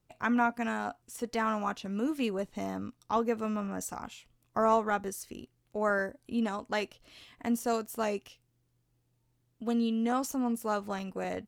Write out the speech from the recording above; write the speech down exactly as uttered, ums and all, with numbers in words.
I'm not going to sit down and watch a movie with him. I'll give him a massage, or I'll rub his feet, or, you know, like, and so it's like, when you know someone's love language,